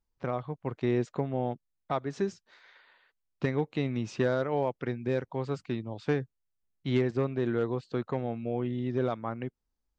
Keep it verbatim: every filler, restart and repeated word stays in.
trabajo porque es como, a veces tengo que iniciar o aprender cosas que no sé y es donde luego estoy como muy de la mano